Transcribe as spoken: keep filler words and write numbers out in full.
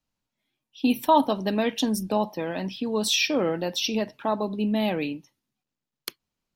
He thought of the merchant's daughter, and he was sure that she had probably married.